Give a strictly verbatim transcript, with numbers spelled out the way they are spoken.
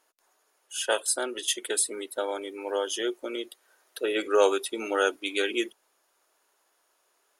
شخصاً به چه کسی می‌توانید مراجعه کنید تا یک رابطه مربیگری